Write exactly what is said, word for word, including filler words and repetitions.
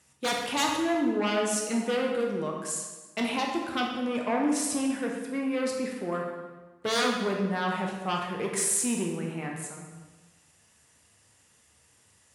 Yet Catherine was in very good looks, and had the company only seen her three years before, they would now have thought her exceedingly handsome.